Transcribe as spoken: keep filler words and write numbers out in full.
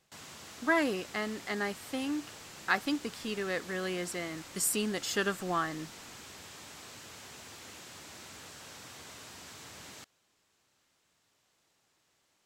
Right, and and I think I think the key to it really is in the scene that should have won.